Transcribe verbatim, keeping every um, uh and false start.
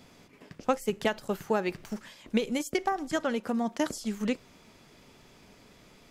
Je crois que c'est quatre fois avec Pou. Mais n'hésitez pas à me dire dans les commentaires si vous voulez